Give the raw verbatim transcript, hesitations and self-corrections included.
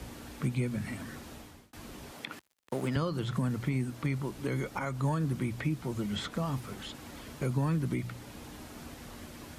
be given him. But we know there's going to be people, there are going to be people that are scoffers. There are going to be